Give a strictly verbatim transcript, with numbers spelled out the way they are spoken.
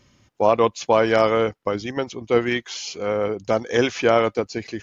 war dort zwei Jahre bei Siemens unterwegs, äh, dann elf Jahre tatsächlich